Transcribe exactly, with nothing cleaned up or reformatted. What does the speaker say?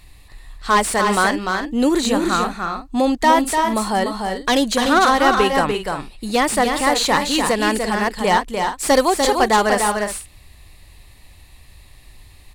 हा सन्मान नूरजहां, मुमताज महल आणि जहां आरा बेगम यासारख्या शाही जनानखानातल्या सर्वोच्च पदावर असतो.